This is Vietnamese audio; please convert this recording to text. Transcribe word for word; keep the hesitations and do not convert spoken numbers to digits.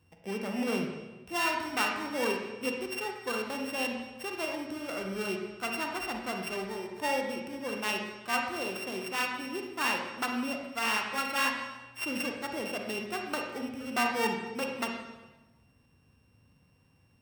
Cuối tháng mười, theo thông báo thu hồi, việc tiếp xúc với benzen chất gây ung thư ở người có trong các sản phẩm dầu gội khô bị thu hồi này có thể xảy ra khi hít phải bằng miệng và qua da. Sử dụng có thể dẫn đến các bệnh ung thư bao gồm bệnh bạch